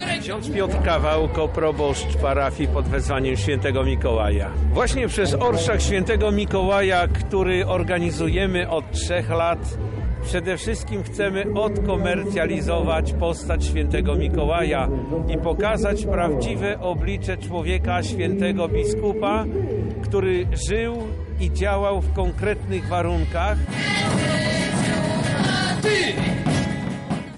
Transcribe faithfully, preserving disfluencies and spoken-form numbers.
Ksiądz Piotr Kawałko, proboszcz parafii pod wezwaniem świętego Mikołaja. Właśnie przez orszak świętego Mikołaja, który organizujemy od trzech lat, przede wszystkim chcemy odkomercjalizować postać świętego Mikołaja i pokazać prawdziwe oblicze człowieka, świętego biskupa, który żył i działał w konkretnych warunkach.